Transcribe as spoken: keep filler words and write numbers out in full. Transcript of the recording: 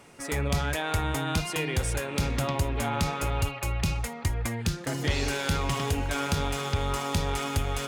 С января всерьез и надолго. Кофейная